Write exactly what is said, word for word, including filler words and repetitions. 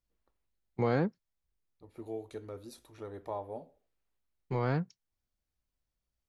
Ouais, Le plus gros regret de ma vie, surtout que je l'avais pas avant. ouais.